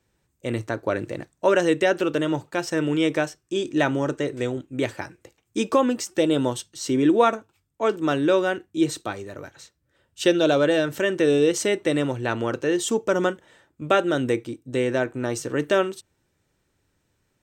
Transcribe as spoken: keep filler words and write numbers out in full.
en esta cuarentena. Obras de teatro tenemos Casa de Muñecas y La muerte de un viajante. Y cómics tenemos Civil War, Old Man Logan y Spider-Verse. Yendo a la vereda enfrente de D C tenemos La muerte de Superman, Batman de, de Dark Knight Returns,